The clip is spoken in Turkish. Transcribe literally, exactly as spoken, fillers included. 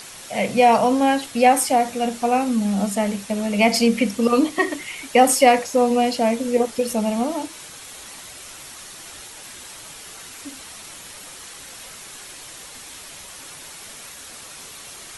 E, Ya onlar yaz şarkıları falan mı özellikle böyle? Gerçi Pitbull'un yaz şarkısı olmayan şarkısı yoktur sanırım ama.